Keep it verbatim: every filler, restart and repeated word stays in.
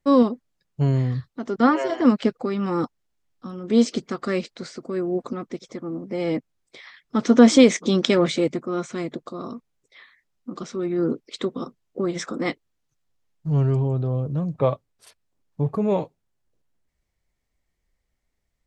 と、うん。あと男性でも結構今、あの、美意識高い人すごい多くなってきてるので、まあ、正しいスキンケアを教えてくださいとか、なんかそういう人が多いですかね。なるほど。なんか、僕も